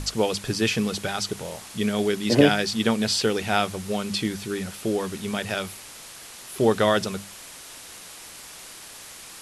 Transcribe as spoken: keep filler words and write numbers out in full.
basketball is positionless basketball, you know, where these mm-hmm. guys, you don't necessarily have a one, two, three, and a four, but you might have four guards on the